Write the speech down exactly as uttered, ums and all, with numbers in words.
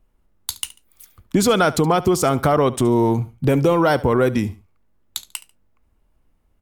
This one na tomatoes and carrot. Oh, them don't ripe already.